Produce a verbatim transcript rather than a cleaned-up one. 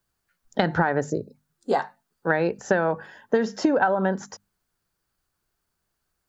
and privacy. Yeah. Right. So there's two elements to